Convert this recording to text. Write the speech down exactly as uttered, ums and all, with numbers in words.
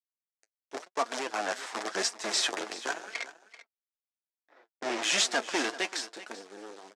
pour parler à la foule restée sur le rivage. Et juste après le texte que nous venons d'entendre,